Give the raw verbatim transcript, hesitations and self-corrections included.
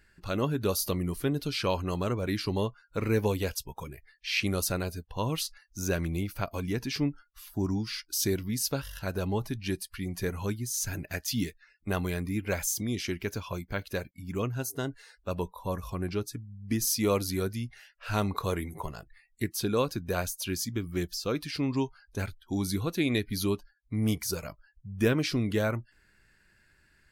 پناه داستامینوفن تا شاهنامه رو برای شما روایت بکنه. شینا صنعت پارس زمینه فعالیتشون فروش، سرویس و خدمات جت پرینترهای صنعتیه. نماینده رسمی شرکت هایپک در ایران هستن و با کارخانجات بسیار زیادی همکاری میکنن. اطلاعات دسترسی به وبسایتشون رو در توضیحات این اپیزود میگذارم. دمشون گرم.